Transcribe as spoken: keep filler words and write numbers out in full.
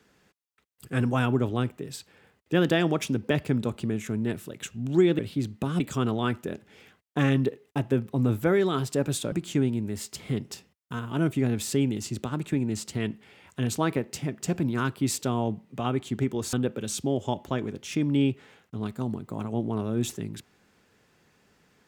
and why I would have liked this. The other day, I'm watching the Beckham documentary on Netflix. Really, his Barbie kind of liked it. And at the on the very last episode, barbecuing in this tent. Uh, I don't know if you guys have seen this. He's barbecuing in this tent, and it's like a te- teppanyaki-style barbecue. People are around it, but a small hot plate with a chimney. I'm like, oh my God, I want one of those things.